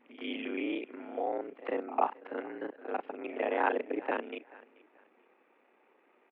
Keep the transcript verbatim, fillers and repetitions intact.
di Louis Mountbatten, la famiglia reale britannica.